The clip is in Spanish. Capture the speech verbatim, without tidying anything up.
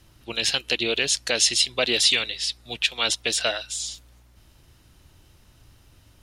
Álbumes anteriores casi sin variaciones, mucho más pesadas.